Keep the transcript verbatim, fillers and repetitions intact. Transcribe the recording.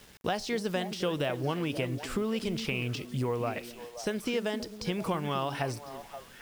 Last year's event showed that one weekend truly can change your life. Since the event, Tim Cornwell has